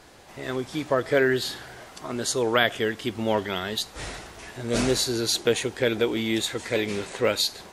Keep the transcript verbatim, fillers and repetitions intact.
And we keep our cutters on this little rack here to keep them organized. And then this is a special cutter that we use for cutting the thrust